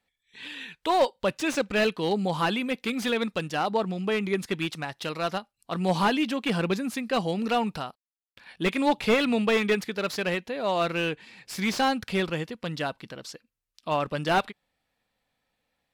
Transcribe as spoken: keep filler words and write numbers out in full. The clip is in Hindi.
तो पच्चीस अप्रैल को मोहाली में किंग्स इलेवन पंजाब और मुंबई इंडियंस के बीच मैच चल रहा था और मोहाली जो कि हरभजन सिंह का होम ग्राउंड था, लेकिन वो खेल मुंबई इंडियंस की तरफ से रहे थे और श्रीशांत खेल रहे थे पंजाब की तरफ से। और पंजाब